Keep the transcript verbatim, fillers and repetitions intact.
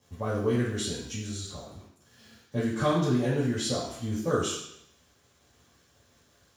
By the weight of your sin, Jesus is calling you. Have you come to the end of yourself? Do you thirst